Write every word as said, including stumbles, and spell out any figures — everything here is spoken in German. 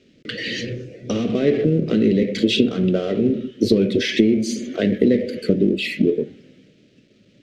Arbeiten an elektrischen Anlagen sollte stets ein Elektriker durchführen.